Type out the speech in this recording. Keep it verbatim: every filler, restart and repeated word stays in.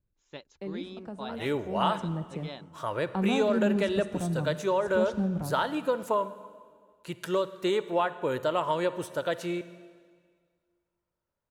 अरे वा, हांवें प्री ऑर्डर केल्ल्या पुस्तकाची ऑर्डर जाली कन्फर्म. कितलो तेंप वाट पळयतालों हांव ह्या पुस्तकाची.